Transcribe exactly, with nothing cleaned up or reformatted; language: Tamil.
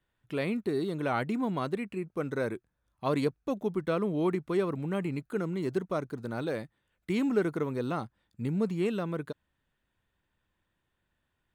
கிளையண்ட் எங்கள அடிமை மாதிரி ட்ரீட் பண்றாரு. அவர் எப்ப கூப்பிட்டாலும் ஓடிப்போய் அவர் முன்னாடி நிக்கணும்னு எதிர்பார்க்கறதுனால டீம்ல இருக்கறவங்க எல்லாம் நிம்மதியே இல்லாம இருக்காங்க.